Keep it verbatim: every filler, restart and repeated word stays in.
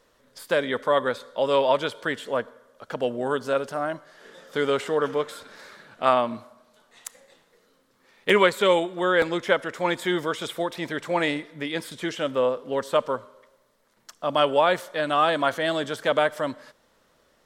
Study your progress, although I'll just preach like a couple words at a time through those shorter books. Um, anyway, so we're in Luke chapter twenty-two, verses fourteen through twenty, the institution of the Lord's Supper. Uh, my wife and I and my family just got back from